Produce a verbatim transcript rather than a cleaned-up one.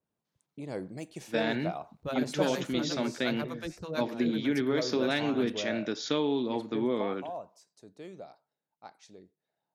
you know, make you feel then better. But you taught me something of the universal language and the soul of the world. It's quite hard to do that, actually.